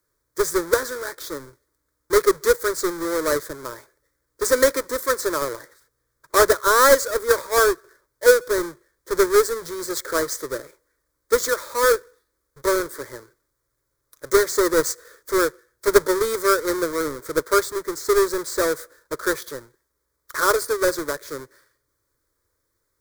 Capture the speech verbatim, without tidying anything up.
Does the resurrection make a difference in your life and mine? Does it make a difference in our life? Are the eyes of your heart open to the risen Jesus Christ today? Does your heart burn for him? I dare say this, for, for the believer in the room, for the person who considers himself a Christian, how does the resurrection